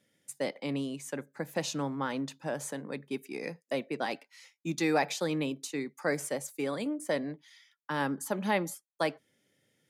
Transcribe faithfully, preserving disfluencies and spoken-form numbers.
that any sort of professional mind person would give you. They'd be like, you do actually need to process feelings, and um, sometimes like